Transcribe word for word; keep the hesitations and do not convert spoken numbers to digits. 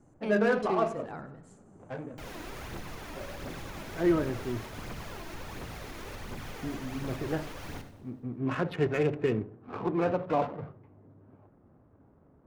And then me too, said Aramis. ايوه يا سيدي. ما تقلقش، ما حدش هيزعجك تاني. خد مراتك كفر.